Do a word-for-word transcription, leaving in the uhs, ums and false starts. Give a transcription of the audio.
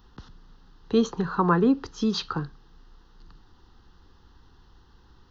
песня hammali птичка